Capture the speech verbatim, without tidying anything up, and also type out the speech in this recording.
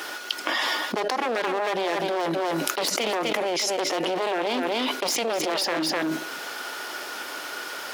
Datorren margolariak duen estilo gris eta gibel hori ezin jasan zen.